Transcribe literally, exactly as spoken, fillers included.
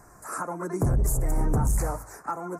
I don't really understand myself. I don't really